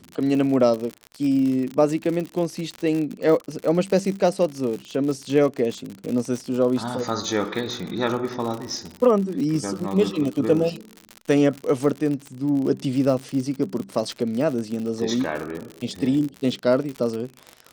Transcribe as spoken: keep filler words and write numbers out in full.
com a minha namorada, que basicamente consiste em... É, é uma espécie de caça ao tesouro, chama-se geocaching. Eu não sei se tu já ouviste. Ah, falar. Faz geocaching? Já, já ouvi falar disso. Pronto, e isso, imagina, tu também tem a, a vertente do atividade física, porque fazes caminhadas e andas tens ali. Cardio. Tens trilho, tens cardio, estás a ver?